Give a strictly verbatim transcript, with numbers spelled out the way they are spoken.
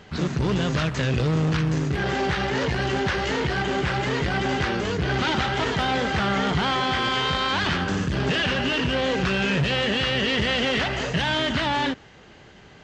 పూల బాటలో